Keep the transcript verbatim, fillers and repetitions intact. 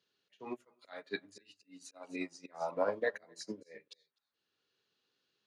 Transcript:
Verbreiteten sich die Salesianer in der ganzen Welt.